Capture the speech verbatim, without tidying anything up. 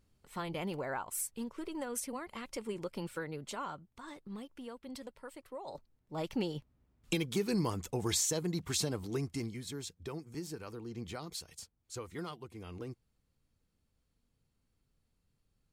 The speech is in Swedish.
Find anywhere else, including those who aren't actively looking for a new job, but might be open to the perfect role, like me. In a given month, over seventy percent of LinkedIn users don't visit other leading job sites. So if you're not looking on LinkedIn...